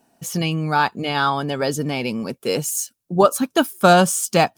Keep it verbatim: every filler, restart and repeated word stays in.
listening right now and they're resonating with this, what's like the first step